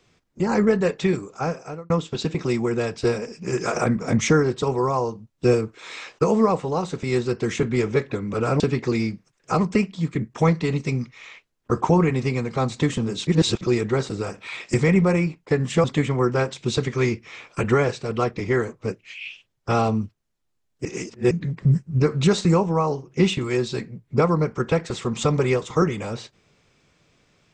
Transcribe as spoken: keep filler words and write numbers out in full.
Yeah, I read that too. I, I don't know specifically where that's. Uh, I'm I'm sure it's overall the the overall philosophy is that there should be a victim, but I don't specifically. I don't think you can point to anything or quote anything in the Constitution that specifically addresses that. If anybody can show a Constitution where that's specifically addressed, I'd like to hear it. But um, it, it, the, just the overall issue is that government protects us from somebody else hurting us.